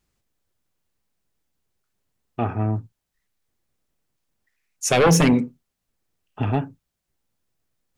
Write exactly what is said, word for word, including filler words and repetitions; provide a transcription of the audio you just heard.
Ajá. ¿Sabes en... Ajá.